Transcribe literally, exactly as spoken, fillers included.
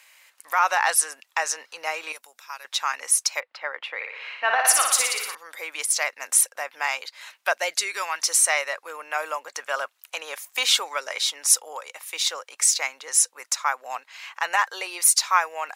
rather as an, as an inalienable part of China's ter- territory. Now, that's not too different from previous statements that they've made, but they do go on to say that we will no longer develop any official relations or official exchanges with Taiwan, and that leaves Taiwan